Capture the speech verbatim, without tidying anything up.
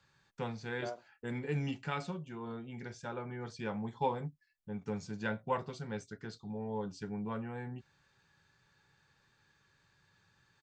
Entonces, Claro. en, en mi caso, yo ingresé a la universidad muy joven, entonces ya en cuarto semestre, que es como el segundo año de mi